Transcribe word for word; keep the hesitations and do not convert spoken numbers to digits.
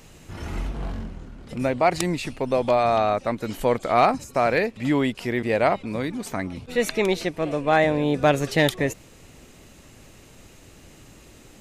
Najbardziej mi się podoba tamten Ford A, stary, Buick Riviera, no i Mustangi. Wszystkie mi się podobają i bardzo ciężko jest